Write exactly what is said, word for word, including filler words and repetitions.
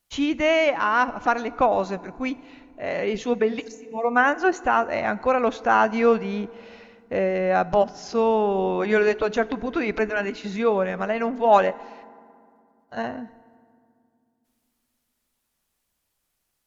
decide a fare le cose, per cui eh, il suo bellissimo romanzo è, sta- è ancora allo stadio di eh, abbozzo. Io le ho detto a un certo punto devi prendere una decisione, ma lei non vuole. Eh,